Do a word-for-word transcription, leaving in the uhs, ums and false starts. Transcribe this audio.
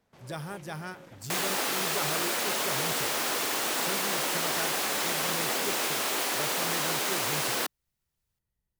जहाँ जहाँ जीवन ऊर्जाहरू उच्च हुन्छ, सोच्ने क्षमता एकदमै सूक्ष्म र संवेदनशील हुन्छ।